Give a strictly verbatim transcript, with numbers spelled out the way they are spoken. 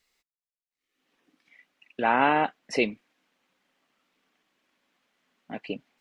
La A, sí, aquí.